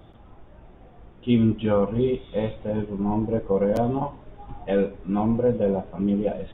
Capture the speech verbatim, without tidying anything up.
Kim Jo-ri, este es un nombre coreano, el nombre de la familia es